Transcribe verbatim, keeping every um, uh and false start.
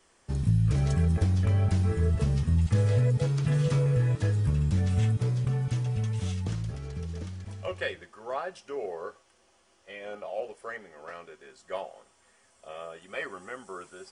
Okay, the garage door and all the framing around it is gone. Uh, you may remember this